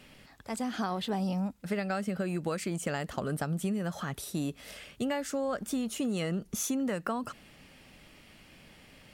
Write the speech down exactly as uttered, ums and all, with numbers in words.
大家好，我是婉莹，非常高兴和于博士一起来讨论咱们今天的话题。应该说继去年新的高考